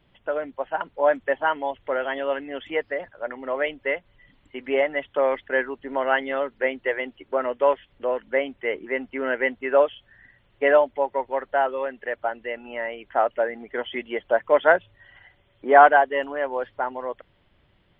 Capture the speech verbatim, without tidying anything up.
esto empezamos, o empezamos por el año dos mil siete, la número veinte, si bien estos tres últimos años, veinte, veinte, bueno, dos, dos, veinte y veintiuno y veintidós, quedó un poco cortado entre pandemia y falta de microsit y estas cosas, y ahora de nuevo estamos otra